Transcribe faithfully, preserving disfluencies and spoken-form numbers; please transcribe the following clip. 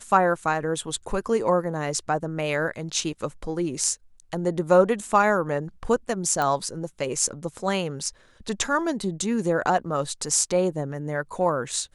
firefighters was quickly organized by the mayor and chief of police, and the devoted firemen put themselves in the face of the flames, determined to do their utmost to stay them in their course.